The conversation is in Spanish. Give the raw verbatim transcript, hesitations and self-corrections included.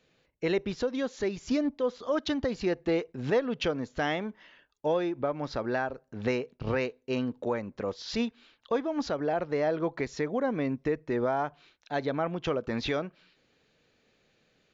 el episodio seiscientos ochenta y siete de Luchones Time. Hoy vamos a hablar de reencuentros. Sí, hoy vamos a hablar de algo que seguramente te va a llamar mucho la atención.